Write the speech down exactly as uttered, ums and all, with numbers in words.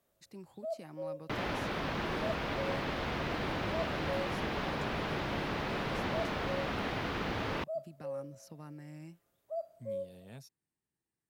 tým chutiam, lebo to vybalansované. Nie.